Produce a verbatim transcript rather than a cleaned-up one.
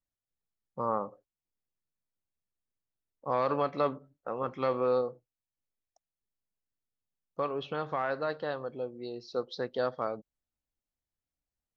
हाँ। और मतलब मतलब पर उसमें फायदा क्या है, मतलब ये सबसे क्या फायदा?